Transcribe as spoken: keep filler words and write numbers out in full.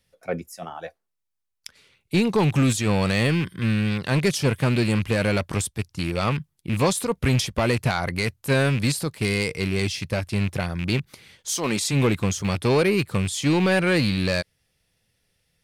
tradizionale. In conclusione, mh, anche cercando di ampliare la prospettiva, il vostro principale target, visto che e li hai citati entrambi, sono i singoli consumatori, i consumer, il